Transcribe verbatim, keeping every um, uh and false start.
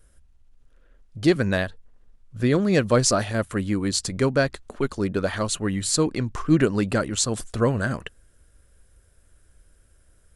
Given that, the only advice I have for you is to go back quickly to the house where you so imprudently got yourself thrown out.